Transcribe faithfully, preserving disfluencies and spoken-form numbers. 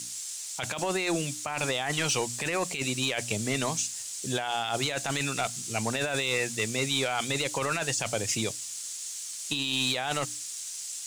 A cabo de un par de años, o creo que diría que menos, la, había también una, la moneda de, de media, media corona desapareció. Y ya nos